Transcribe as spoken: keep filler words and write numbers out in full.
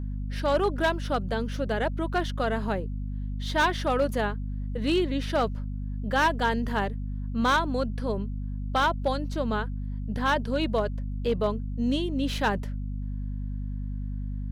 স্বরগ্রাম শব্দাংশ দ্বারা প্রকাশ করা হয়। সা ষড়জা, রি ঋষভ, গা গান্ধার, মা মধ্যম, পা পঞ্চমা, ধা ধৈবত এবং নি নিষাধ।